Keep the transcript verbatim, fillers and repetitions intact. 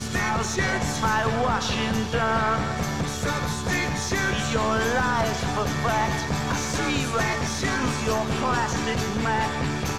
My Washington, substitute your lies for fact. I see right through your plastic Mac.